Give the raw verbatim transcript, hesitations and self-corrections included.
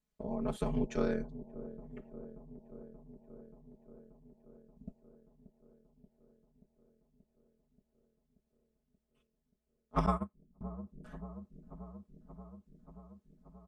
o no sos mucho de... Ajá.